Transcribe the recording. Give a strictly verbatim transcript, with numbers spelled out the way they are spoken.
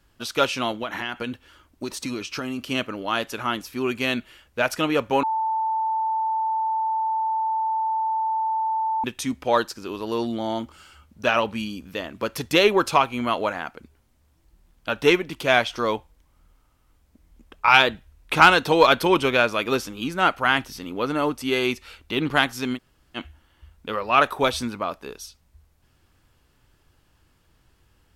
discussion on what happened with Steelers training camp and why it's at Heinz Field again. That's going to be a bonus into two parts because it was a little long. That'll be then. But today we're talking about what happened. Now, David DeCastro, I kind of told I told you guys, like, listen, he's not practicing. He wasn't at O T As, didn't practice in camp. There were a lot of questions about this.